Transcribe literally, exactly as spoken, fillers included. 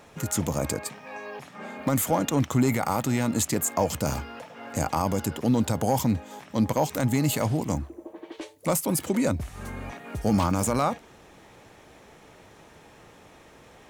wird zubereitet. Mein Freund und Kollege Adrian ist jetzt auch da. Er arbeitet ununterbrochen und braucht ein wenig Erholung. Lasst uns probieren. Romana Salat?